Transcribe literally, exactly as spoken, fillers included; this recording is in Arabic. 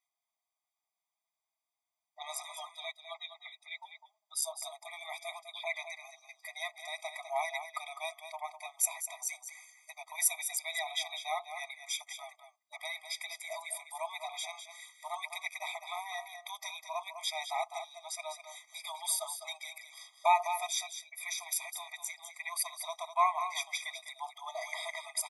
انا زي ما قلت لك دلوقتي قلت لكم بالظبط انا كل اللي محتاجه تاخد حاجه الامكانيات بتاعتها كمعالج وكرامات، وطبعا كمساحه تخزين تبقى كويسه بالنسبه لي علشان اللعب، يعني مش هتبقى جاي مشكلتي قوي في البرامج، علشان برامج كده كده حجمها يعني توتال البرامج مش هيتعدى مثلا جيجا ونص او اتنين جيجا، بعد الفرش الريفريش مساحتهم بتزيد ممكن يوصل ل تلاتة اربعة، ما عنديش مشكله فيه برضه ولا اي حاجه بمسح